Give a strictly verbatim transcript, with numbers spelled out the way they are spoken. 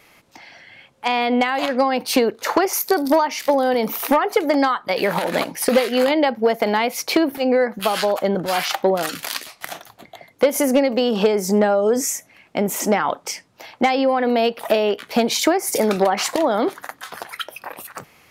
And now you're going to twist the blush balloon in front of the knot that you're holding so that you end up with a nice two-finger bubble in the blush balloon. This is going to be his nose and snout. Now you want to make a pinch twist in the blush balloon.